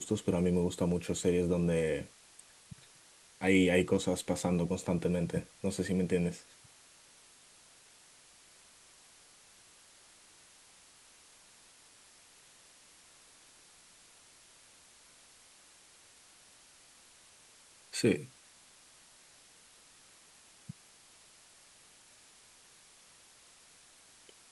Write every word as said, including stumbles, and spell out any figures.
gustos, pero a mí me gustan mucho series donde hay, hay cosas pasando constantemente. No sé si me entiendes. Sí,